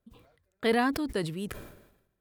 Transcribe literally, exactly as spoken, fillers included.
قرأت و تجوید